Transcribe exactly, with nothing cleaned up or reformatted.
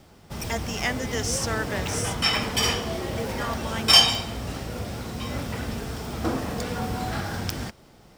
At the end of this service, if you're online,